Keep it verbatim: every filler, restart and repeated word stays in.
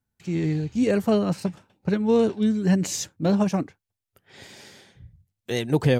give, give Alfred, og så på den måde udvide hans madhorisont? Øh, nu kan jeg